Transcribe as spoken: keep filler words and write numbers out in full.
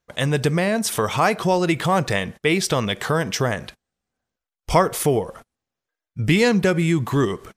and the demands for high-quality content based on the current trend. Part four. B M W Group